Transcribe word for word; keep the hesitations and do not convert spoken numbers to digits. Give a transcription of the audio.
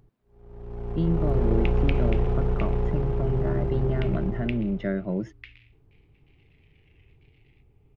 邊個會知道北角清風街邊間雲吞麵最好食